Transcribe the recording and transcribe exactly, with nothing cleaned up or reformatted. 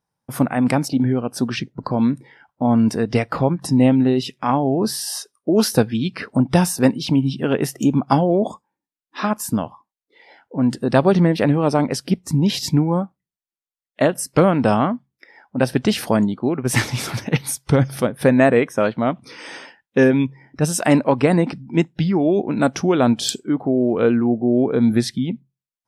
von einem ganz lieben Hörer zugeschickt bekommen. Und äh, der kommt nämlich aus Osterwiek. Und das, wenn ich mich nicht irre, ist eben auch Harz noch. Und äh, da wollte mir nämlich ein Hörer sagen, es gibt nicht nur Elsburn da. Und das wird dich freuen, Nico. Du bist ja nicht so ein Elsburn-Fanatic, sag ich mal. Ähm, das ist ein Organic mit Bio- und Naturland-Öko-Logo ähm, Whisky.